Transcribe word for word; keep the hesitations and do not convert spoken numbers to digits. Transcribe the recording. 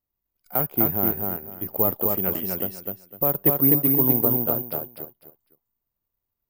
Aki-Han, il quarto finalista, parte quindi con un vantaggio.